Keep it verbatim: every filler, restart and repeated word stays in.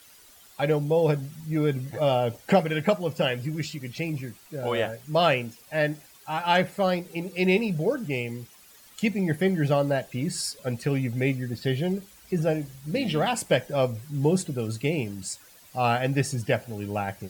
I know Mo had you had uh, commented a couple of times. You wish you could change your uh, oh, yeah. mind, and I, I find in, in any board game, keeping your fingers on that piece until you've made your decision is a major aspect of most of those games, uh, and this is definitely lacking.